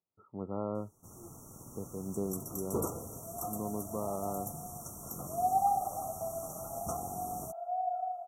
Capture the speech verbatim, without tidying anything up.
como esa dependencia no nos va